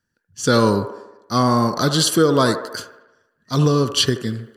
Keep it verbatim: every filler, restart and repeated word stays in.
So um, I just feel like I love chicken.